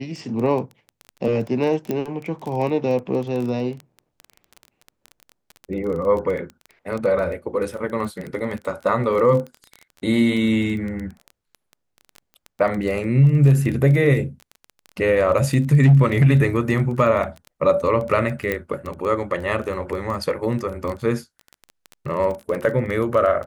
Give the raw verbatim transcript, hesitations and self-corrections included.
Sí, sí, bro. Eh, tienes, tienes muchos cojones de haber podido salir de ahí. Sí, bro, pues, bueno, te agradezco por ese reconocimiento que me estás dando, bro. Y mm, también decirte que, que ahora sí estoy disponible y tengo tiempo para, para todos los planes que pues no pude acompañarte o no pudimos hacer juntos. Entonces, no, cuenta conmigo para,